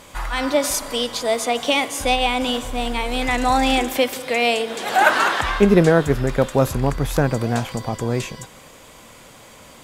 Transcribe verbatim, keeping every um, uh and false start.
I'm just speechless. I can't say anything. I mean, I'm only in fifth grade. Indian Americans make up less than one percent of the national population.